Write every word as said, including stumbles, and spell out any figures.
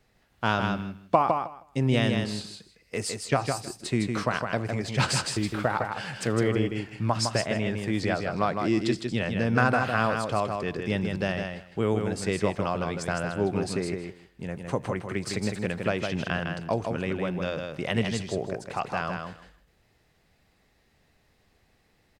Um, but in the end, it's, it's just, just too crap. crap. Everything is just too crap, crap to really, really muster any enthusiasm. enthusiasm. Like, like it just, you know, you know, no matter how it's targeted, at the end of the day, we're all going to see a drop in our living standards. We're all going to see, you know, probably pretty significant inflation, and ultimately, when the, the energy support gets cut down,